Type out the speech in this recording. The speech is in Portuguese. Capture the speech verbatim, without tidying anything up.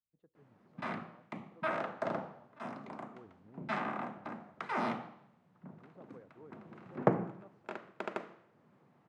a transmissão foi muito os apoiadores